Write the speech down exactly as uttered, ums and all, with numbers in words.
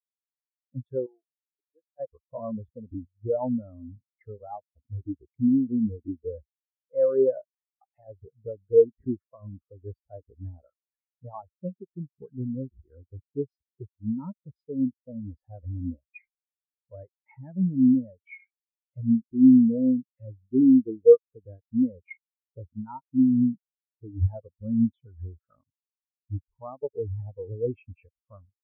And so this type of farm is going to be well known throughout maybe the community, maybe the area as the go-to farm for this type of matter. Now, I think it's important to note here that this is not the same thing as having a niche, right? Having a niche and being known as doing the work for that niche does not mean that you have a brain surgery firm. You probably have a relationship firm.